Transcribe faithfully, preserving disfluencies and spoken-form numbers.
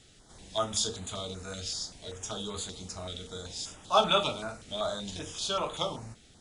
I'm sick and tired of this. I can tell you're sick and tired of this. I'm loving it. Martin. It's Sherlock Holmes.